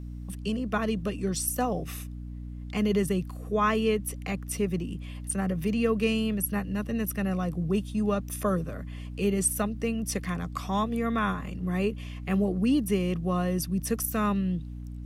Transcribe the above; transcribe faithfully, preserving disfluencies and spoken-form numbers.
of anybody but yourself. And it is a quiet activity. It's not a video game. It's not nothing that's going to like wake you up further. It is something to kind of calm your mind, right? And what we did was we took some